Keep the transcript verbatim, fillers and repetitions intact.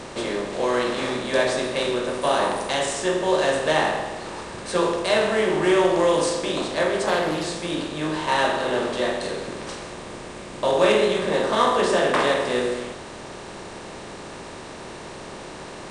you, or you, you actually pay with a fine. As simple as that. So every real-world speech, every time you speak, you have an objective. A way that you can accomplish that objective